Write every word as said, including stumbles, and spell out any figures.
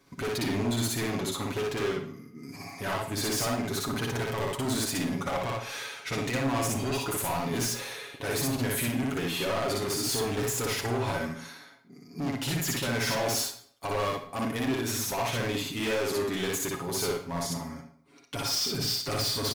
komplette Immunsystem und das komplette, ja, wie soll ich sagen, das komplette Reparatursystem im Körper schon dermaßen hochgefahren ist, da ist nicht mehr viel übrig. Ja? Also das ist so ein letzter Strohhalm. Eine klitzekleine Chance, aber am Ende ist es wahrscheinlich eher so die letzte große Maßnahme. Das ist das, was